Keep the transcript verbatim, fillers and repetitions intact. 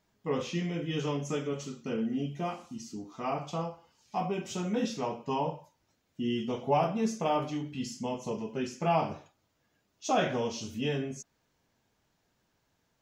Prosimy wierzącego czytelnika i słuchacza, aby przemyślał to i dokładnie sprawdził Pismo co do tej sprawy. Czegoż więc